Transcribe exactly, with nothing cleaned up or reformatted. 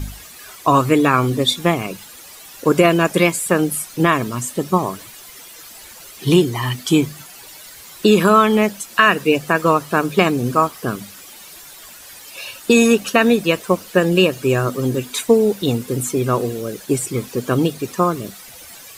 av Velanders väg och den adressens närmaste bar. Lilla Gud. I hörnet Arbetargatan Fleminggatan. I klamydiatoppen levde jag under två intensiva år i slutet av nittiotalet.